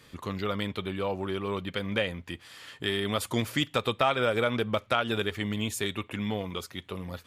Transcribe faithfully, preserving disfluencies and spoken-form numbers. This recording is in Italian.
il congelamento degli ovuli dei loro dipendenti, eh, una sconfitta totale della grande battaglia delle femministe di tutto il mondo, ha scritto